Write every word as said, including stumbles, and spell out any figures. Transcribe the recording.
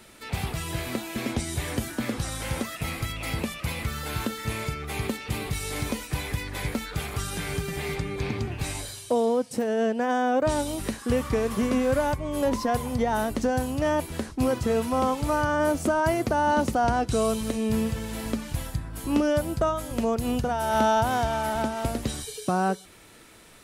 โอ้เธอน่ารักเหลือเกินที่รักฉันอยากจะงัดเมื่อเธอมองมาสายตาสากลเหมือนต้องมนตราปาก